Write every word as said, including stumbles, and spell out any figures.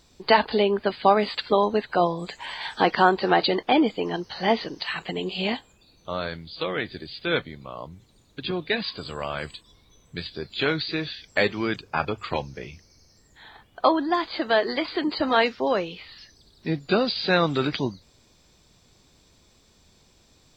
dappling the forest floor with gold. I can't imagine anything unpleasant happening here. I'm sorry to disturb you, ma'am, but your guest has arrived. Mister Joseph Edward Abercrombie. Oh, Latimer, listen to my voice. It does sound a little